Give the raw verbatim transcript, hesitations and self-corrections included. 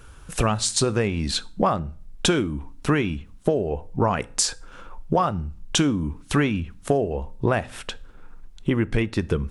Thrusts are these: one, two, three, four, right. One, two, three, four, left. He repeated them.